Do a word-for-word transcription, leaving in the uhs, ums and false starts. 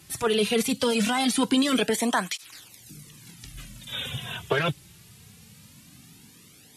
Por el ejército de Israel, su opinión, representante. Bueno,